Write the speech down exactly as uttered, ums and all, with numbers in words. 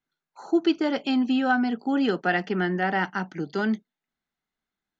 Júpiter envió a Mercurio para que mandara a Plutón.